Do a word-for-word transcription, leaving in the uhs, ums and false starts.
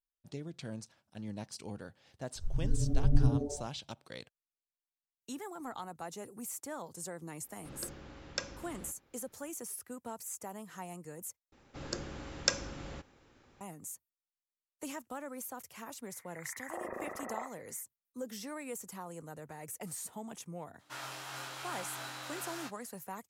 day returns on your next order. That's quince.com slash upgrade. Even when we're on a budget, we still deserve nice things. Quince is a place to scoop up stunning high-end goods. They have buttery soft cashmere sweaters starting at fifty dollars, luxurious Italian leather bags, and so much more. Plus, Quince only works with factories